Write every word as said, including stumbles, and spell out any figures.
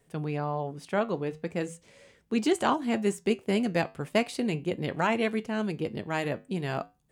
and we all struggle with, because we just all have this big thing about perfection and getting it right every time and getting it right up, you know,